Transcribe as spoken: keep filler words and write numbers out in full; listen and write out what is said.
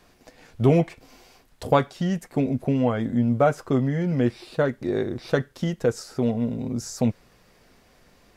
Donc, trois kits qui ont, qui ont une base commune, mais chaque, chaque kit a son, son